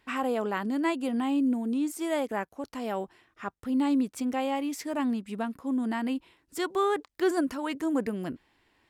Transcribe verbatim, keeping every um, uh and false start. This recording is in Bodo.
भारायाव लानो नागिरनाय न'नि जिरायग्रा खथायाव हाबफैनाय मिथिंगायारि सोरांनि बिबांखौ नुनानै जोबोद गोजोनथावै गोमोदोंमोन।